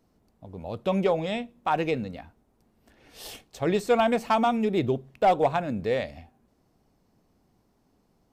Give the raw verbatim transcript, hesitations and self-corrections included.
그럼 어떤 경우에 빠르겠느냐? 전립선암의 사망률이 높다고 하는데